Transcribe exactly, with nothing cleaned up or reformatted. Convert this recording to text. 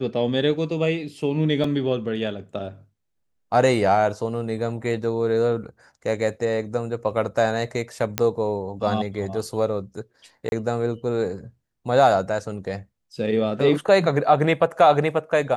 बताओ, मेरे को तो भाई सोनू निगम भी बहुत बढ़िया लगता है। अरे यार सोनू निगम के जो वो रिदम- क्या कहते हैं, एकदम जो पकड़ता है ना एक एक शब्दों को, हाँ गाने के जो हाँ, स्वर होते, एकदम बिल्कुल मजा आ जाता है सुन के। सही बात है। एक उसका एक अग्नि- अग्निपथ का अग्निपथ का एक